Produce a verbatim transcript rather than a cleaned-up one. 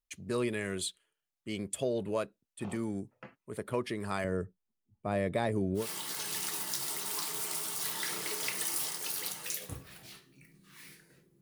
billionaires being told what to do with a coaching hire by a guy who works.